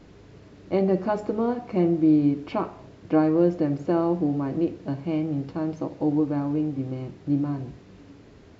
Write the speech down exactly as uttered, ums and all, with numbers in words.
and the customer can be truck drivers themselves who might need a hand in times of overwhelming demand demand